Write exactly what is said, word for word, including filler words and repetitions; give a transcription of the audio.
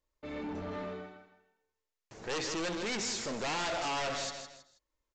Grace to you and peace from God our